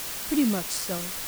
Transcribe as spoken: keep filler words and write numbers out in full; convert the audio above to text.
Pretty much so.